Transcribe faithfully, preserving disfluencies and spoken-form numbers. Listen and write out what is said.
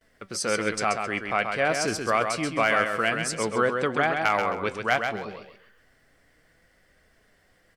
Episode of a Top three podcast is brought to you by our friends over at the Rat Hour with Rat Boy.